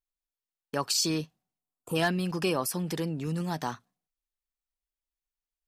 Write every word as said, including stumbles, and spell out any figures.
역시 대한민국의 여성들은 유능하다.